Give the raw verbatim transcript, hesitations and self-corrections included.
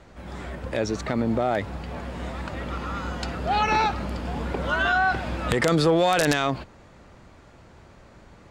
as it's coming by. Water! Water! Here comes the water now.